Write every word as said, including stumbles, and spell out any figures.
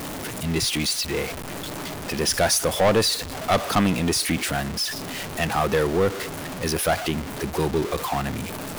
Industries Today to discuss the hottest upcoming industry trends and how their work is affecting the global economy.